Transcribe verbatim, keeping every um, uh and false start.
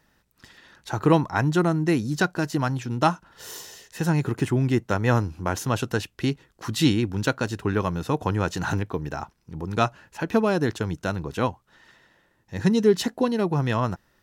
자, 그럼 안전한데 이자까지 많이 준다? 세상에 그렇게 좋은 게 있다면 말씀하셨다시피 굳이 문자까지 돌려가면서 권유하진 않을 겁니다. 뭔가 살펴봐야 될 점이 있다는 거죠. 흔히들 채권이라고 하면